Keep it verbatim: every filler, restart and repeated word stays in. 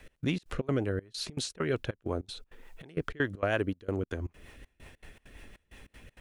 These preliminaries seem stereotyped ones, and he appeared glad to be done with them.